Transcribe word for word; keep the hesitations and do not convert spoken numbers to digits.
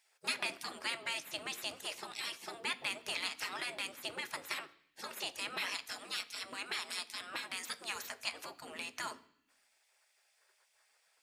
Nhắc đến chủng game B chín mươi chín thì không ai không biết đến tỷ lệ thắng lên đến chín mươi phần trăm. Không chỉ thế mà hệ thống nhà cái mới mẻ này còn mang đến rất nhiều sự kiện vô cùng lý tưởng.